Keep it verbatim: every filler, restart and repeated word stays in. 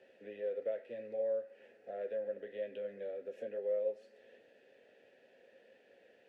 the uh, the back end more. Uh, then we're going to begin doing uh, the fender wells.